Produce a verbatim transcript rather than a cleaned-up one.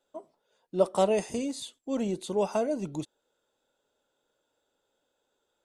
Leqriḥ-is ur yettruḥ ara deg usikel.